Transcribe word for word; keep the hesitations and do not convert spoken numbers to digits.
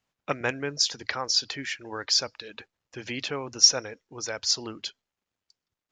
Amendments to the constitution were accepted; the veto of the Senate was absolute.